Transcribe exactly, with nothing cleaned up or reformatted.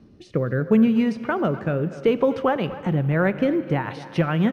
Order when you use promo code staple twenty at American Giant.